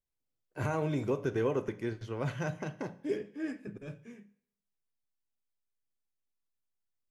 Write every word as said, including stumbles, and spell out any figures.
Ah, un lingote de oro te quieres robar.